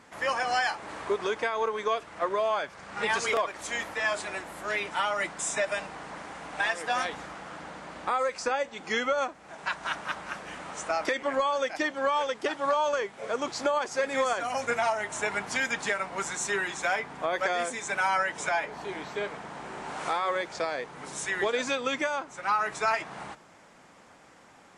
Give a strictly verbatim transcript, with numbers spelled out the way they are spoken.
Phil, how are you? Good, Luca. What have we got arrived? Now we stock. have a two thousand three R X seven Mazda. R X eight, you goober. Keep it rolling, keep it rolling, keep it rolling. It looks nice anyway. We sold an R X seven to the gentleman, was a Series eight, okay. But this is an R X eight. Series seven. R X eight. It was a Series what eight. Is it, Luca? It's an R X eight.